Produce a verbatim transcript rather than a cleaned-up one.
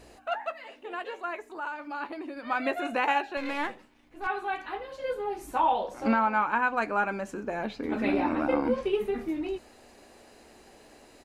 Can I just like slide mine, my Missus Dash in there? Because I was like, I know she doesn't like salt. So. No, no, I have like a lot of Missus Dash. Okay, yeah. I can put these if you need.